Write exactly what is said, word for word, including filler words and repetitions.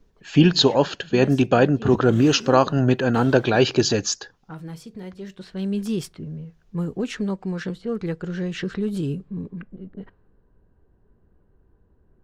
Viel zu oft werden die beiden Programmiersprachen miteinander gleichgesetzt. вносить надежду своими действиями. Мы очень много можем сделать для окружающих людей.